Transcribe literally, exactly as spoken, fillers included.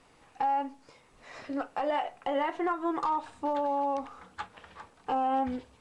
Um, eleven of them are for um,